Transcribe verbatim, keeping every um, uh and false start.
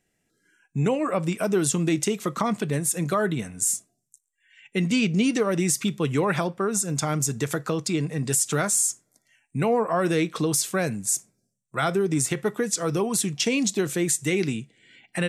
nor of the others whom they take for confidants and guardians. Indeed, neither are these people your helpers in times of difficulty and, and distress, nor are they close friends. Rather, these hypocrites are those who change their face daily and